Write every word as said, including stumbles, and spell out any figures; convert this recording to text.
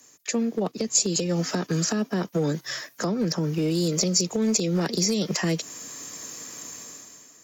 中國一詞嘅用法五花八門，講唔同語言、政治觀點或意識形態